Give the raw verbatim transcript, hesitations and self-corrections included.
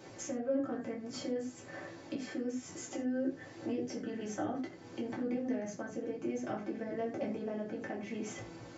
Several contentious issues still need to be resolved, including the responsibilities of developed and developing countries.